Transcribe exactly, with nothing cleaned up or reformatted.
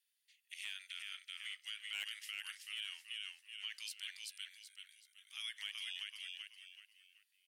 And, uh, and uh, we went back and forth, you know, you know, Michael's been, Michael's been, I like Michael, I like Michael,